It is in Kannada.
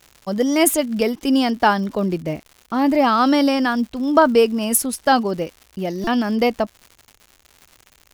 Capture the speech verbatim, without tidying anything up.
ಮೊದಲ್ನೇ ಸೆಟ್ ಗೆಲ್ತೀನಿ ಅಂತ ಅನ್ಕೊಂಡಿದ್ದೆ, ಆದ್ರೆ ಆಮೇಲೆ ನಾನ್ ತುಂಬಾ ಬೇಗ್ನೇ ಸುಸ್ತಾಗೋದೆ. ಎಲ್ಲ ನಂದೇ ತಪ್ಪು.